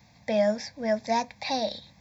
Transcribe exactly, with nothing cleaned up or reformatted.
bills will that pay?